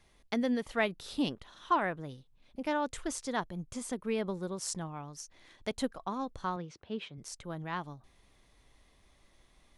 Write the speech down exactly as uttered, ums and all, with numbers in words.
and then the thread kinked horribly and got all twisted up in disagreeable little snarls that took all Polly's patience to unravel.